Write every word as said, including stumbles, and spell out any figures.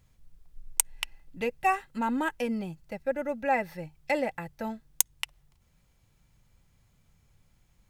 Ɖeka, mama ene, teƒeɖoɖo blaeve, ele atɔ̃.